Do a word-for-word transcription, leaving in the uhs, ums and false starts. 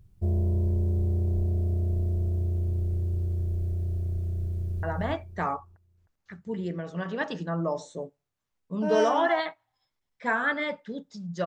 alla metta a pulirmelo, sono arrivati fino all'osso. Un Eh, dolore cane tutti i giorni.